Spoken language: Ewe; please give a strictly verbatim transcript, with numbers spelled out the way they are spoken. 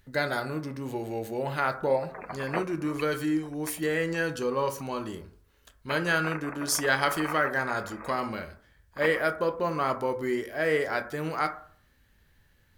Ghana nuɖuɖu vovovowo hã kpɔ. Nye nuɖuɖu vevi wofia nye jollof mɔli. Menya nuɖuɖu sia hafi va Ghana dukɔa me eye ekpɔkpɔ nɔa bɔbɔe eye ate ŋu